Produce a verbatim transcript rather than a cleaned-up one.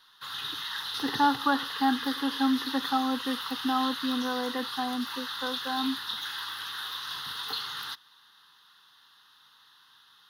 The Southwest Campus is home to the college's Technology and Related Sciences program.